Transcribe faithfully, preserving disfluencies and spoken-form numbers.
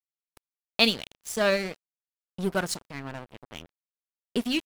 Anyway, so you've got to stop caring what other people think. If you